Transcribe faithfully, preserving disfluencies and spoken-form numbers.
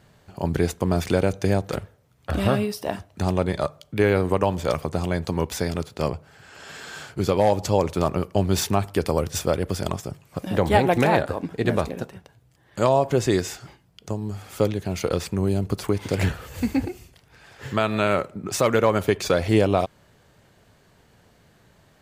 om brist på mänskliga rättigheter. Ja, just det. Det, handlade, det var de säger, för att det handlar inte om uppsägandet utav, utav avtalet, utan om hur snacket har varit i Sverige på senaste. De har hängt med i debatten. Ja, precis. De följer kanske Özz Nujen på Twitter. Men eh, Saudiarabien fick så här hela